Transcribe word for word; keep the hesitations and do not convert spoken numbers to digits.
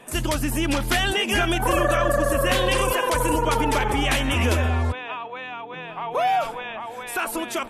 C'est trop zizi, moi fais le nigga. Jamais dit nous gars ou c'est elle nigga. Cette fois-ci nous pas vin papier, nigga. Ça son chop.